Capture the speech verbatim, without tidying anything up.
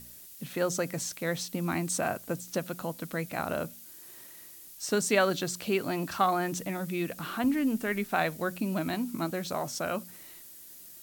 It feels like a scarcity mindset that's difficult to break out of. Sociologist Caitlin Collins interviewed one hundred thirty-five working women, mothers also,